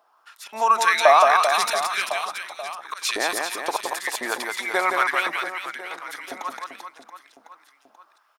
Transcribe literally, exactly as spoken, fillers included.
선물은 저희가 똑같이 똑같이 드리겠습니다. 땡을